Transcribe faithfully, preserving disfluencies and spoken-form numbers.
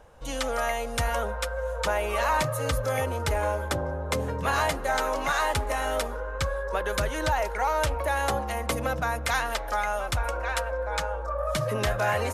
You right now, my heart is burning down. Man down, man down. Whatever you like, run down, empty my bank account. Never